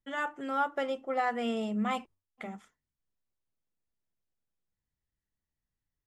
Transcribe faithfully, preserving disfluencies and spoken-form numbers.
La nueva película de Minecraft.